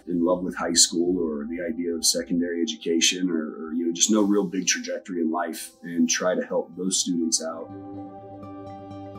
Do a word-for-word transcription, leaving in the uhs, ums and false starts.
in love with high school or the idea of secondary education or, or you know, just no real big trajectory in life, and try to help those students out.